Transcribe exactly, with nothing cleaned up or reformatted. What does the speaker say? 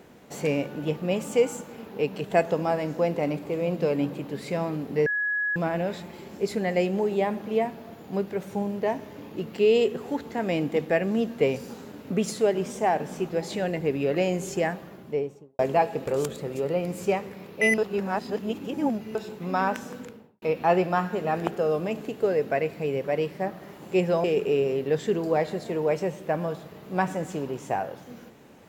Hace diez meses, eh, que está tomada en cuenta en este evento de la Institución de Derechos Humanos. Es una ley muy amplia, muy profunda y que justamente permite visualizar situaciones de violencia, de desigualdad que produce violencia, en los demás, y tiene un más, eh, además del ámbito doméstico, de pareja y de pareja, que es donde eh, los uruguayos y uruguayas estamos más sensibilizados.